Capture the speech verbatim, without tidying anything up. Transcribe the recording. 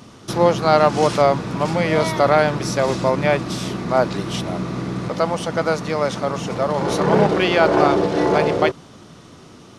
Сложная работа, но мы ее стараемся выполнять на отлично. Потому что когда сделаешь хорошую дорогу, самому приятно, а не по...